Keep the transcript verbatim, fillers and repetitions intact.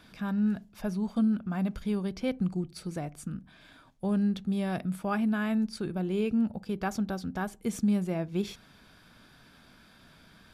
kann versuchen, meine Prioritäten gut zu setzen und mir im Vorhinein zu überlegen, okay, das und das und das ist mir sehr wichtig.